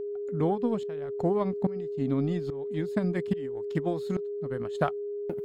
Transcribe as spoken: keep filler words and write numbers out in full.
労働者や港湾コミュニティのニーズを優先できるよう希望すると述べました。